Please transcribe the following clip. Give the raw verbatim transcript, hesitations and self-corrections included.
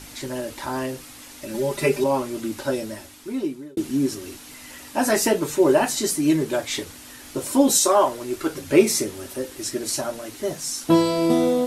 at a time, and it won't take long. You'll be playing that really, really easily. As I said before, that's just the introduction. The full song, when you put the bass in with it, is going to sound like this.